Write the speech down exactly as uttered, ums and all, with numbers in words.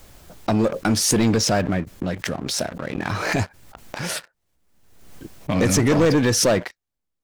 I'm I'm sitting beside my like drum set right now. Oh, it's no, a good way to just like